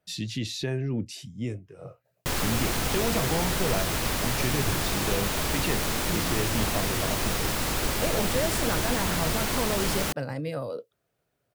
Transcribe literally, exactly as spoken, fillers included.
实际深入体验的景点。所以我想观光客来绝对很值得推荐这些地方的大家。哎，我觉得市长刚才好像透露一些本来没有